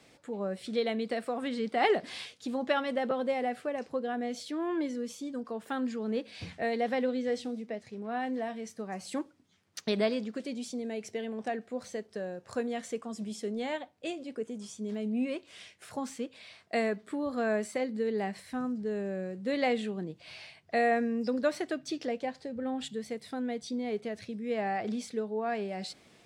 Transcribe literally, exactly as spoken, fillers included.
pour filer la métaphore végétale, qui vont permettre d'aborder à la fois la programmation, mais aussi, donc en fin de journée, euh, la valorisation du patrimoine, la restauration, et d'aller du côté du cinéma expérimental pour cette euh, première séquence buissonnière, et du côté du cinéma muet français euh, pour euh, celle de la fin de, de la journée. Euh, donc dans cette optique, la carte blanche de cette fin de matinée a été attribuée à Alice Leroy et à